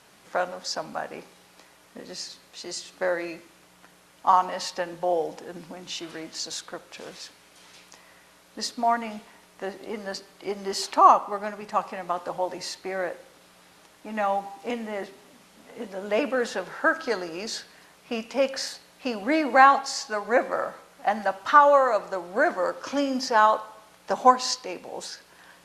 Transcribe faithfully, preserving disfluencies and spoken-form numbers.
in front of somebody. It just, she's very honest and bold in when she reads the scriptures. This morning, the, in, this, in this talk, we're going to be talking about the Holy Spirit. You know, in the, in the labors of Hercules, he takes, he reroutes the river, and the power of the river cleans out the horse stables.